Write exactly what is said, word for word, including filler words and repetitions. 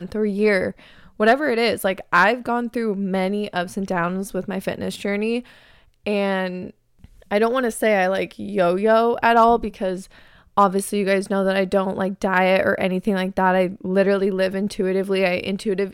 or year, whatever it is. Like, I've gone through many ups and downs with my fitness journey, and I don't want to say I like yo-yo at all, because obviously you guys know that I don't like diet or anything like that. I literally live intuitively. I intuitive